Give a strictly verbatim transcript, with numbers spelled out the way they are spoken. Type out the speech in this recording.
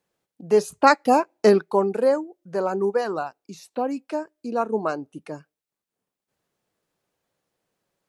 Destaca el conreu de la novel·la històrica i la romàntica.